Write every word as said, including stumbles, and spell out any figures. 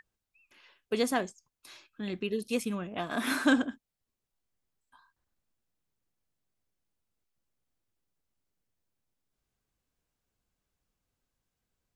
Pues ya sabes, con el virus diecinueve. Ah.